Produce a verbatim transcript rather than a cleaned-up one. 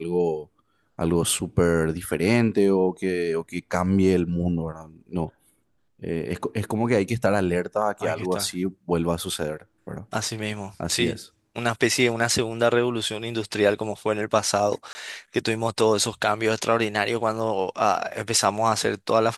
algo, algo súper diferente o que, o que cambie el mundo, ¿verdad? No. Eh, es, co- es como que hay que estar alerta a que Hay que algo estar. así vuelva a suceder, ¿verdad? Así mismo, Así sí. es. Una especie de una segunda revolución industrial como fue en el pasado, que tuvimos todos esos cambios extraordinarios cuando ah, empezamos a hacer todas las